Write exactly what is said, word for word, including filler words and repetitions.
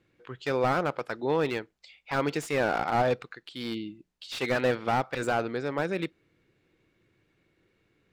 Porque lá na Patagônia, realmente assim, a, a época que, que chega a nevar pesado mesmo é mais ali